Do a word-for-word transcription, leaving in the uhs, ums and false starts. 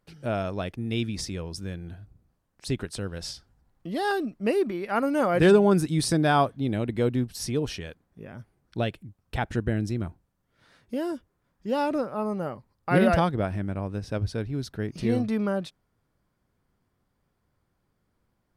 uh, like Navy SEALs than Secret Service. Yeah, maybe. I don't know. I They're just... the ones that you send out, you know, to go do SEAL shit. Yeah. Like capture Baron Zemo. Yeah. Yeah, I don't I don't know. We I didn't I, talk about him at all this episode. He was great, too. He didn't do much.